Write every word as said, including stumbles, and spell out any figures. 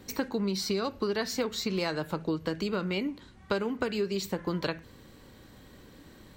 Aquesta comissió podrà ser auxiliada facultativament per un periodista contractat